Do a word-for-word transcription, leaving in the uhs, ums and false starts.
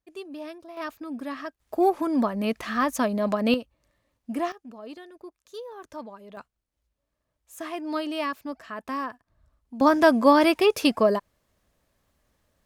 यदि ब्याङ्कलाई आफ्नो ग्राहक को हुन् भन्ने थाहा छैन भने ग्राहक भइरहनुको के अर्थ भयो र? सायद मैले आफ्नो खाता बन्द गरेकै ठिक होला।